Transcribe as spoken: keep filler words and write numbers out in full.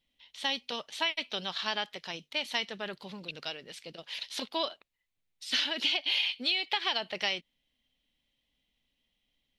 サイト、サイトの原って書いて、サイトバル古墳群とかあるんですけど、そこ、それで、ニュータハラって書いて、